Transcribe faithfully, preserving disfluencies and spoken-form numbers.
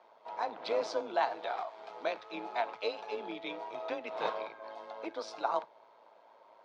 and Jason Landau met in an A A meeting in twenty thirteen. It was love.